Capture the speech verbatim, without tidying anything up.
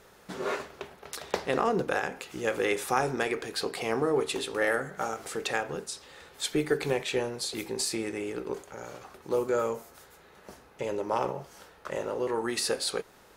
And on the back, you have a five megapixel camera, which is rare uh, for tablets. Speaker connections, you can see the uh, logo and the model, and a little reset switch.